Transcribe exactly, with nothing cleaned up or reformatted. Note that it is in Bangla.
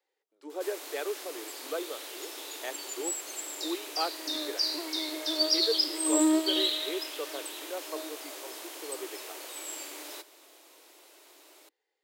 দু হাজার তেরো সালের জুলাই মাসে এক লোক ওই আর্ট লিখে রাখে। এটা দিয়ে কম্পিউটারে হেড তথা ঘৃণা শব্দটি সংক্ষিপ্তভাবে লেখা।